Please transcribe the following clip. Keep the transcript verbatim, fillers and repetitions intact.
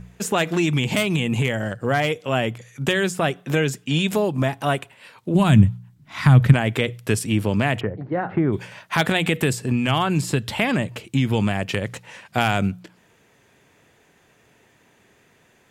just like leave me hanging here, right? Like there's like there's evil ma- like one, how can I get this evil magic? Yeah. Two, how can I get this non-satanic evil magic? Um